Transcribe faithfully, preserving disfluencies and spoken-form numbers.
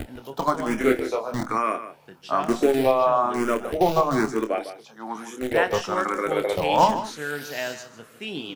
똑같이 문제가 있다고 하니까 아, 물건강이나 포건강에 대해서도 마스크 착용을 하시는 게 어떨까.